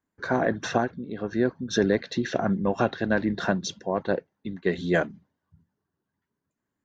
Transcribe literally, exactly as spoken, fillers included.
Antipsychotika entfalten ihre Wirkung selektiv am Noradrenalin-Transporter im Gehirn.